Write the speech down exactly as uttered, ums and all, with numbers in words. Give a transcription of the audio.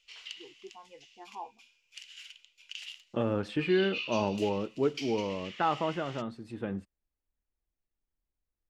有这方面的偏好吗？呃，其实呃，我我我大方向上是计算机，